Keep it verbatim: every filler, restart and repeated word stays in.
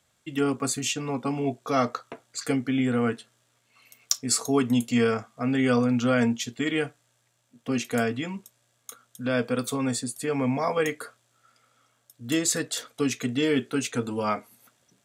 Видео посвящено тому, как скомпилировать исходники Unreal Engine четыре точка один для операционной системы Maverick десять точка девять точка два.